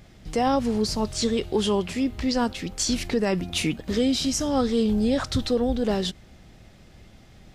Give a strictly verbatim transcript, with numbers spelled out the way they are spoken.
Vous vous sentirez aujourd'hui plus intuitif que d'habitude, réussissant à réunir tout au long de la journée.